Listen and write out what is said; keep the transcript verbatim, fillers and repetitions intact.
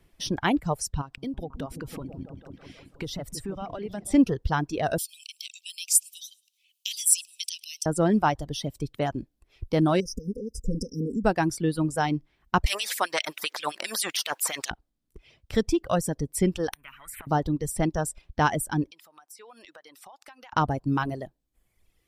Einkaufspark in Bruckdorf gefunden. Geschäftsführer Oliver Zintel plant die Eröffnung in der übernächsten Woche. Alle sieben Mitarbeiter sollen weiter beschäftigt werden. Der neue Standort könnte eine Übergangslösung sein, abhängig von der Entwicklung im Südstadtcenter. Kritik äußerte Zintel an der Hausverwaltung des Centers, da es an Informationen über den Fortgang der Arbeiten mangele.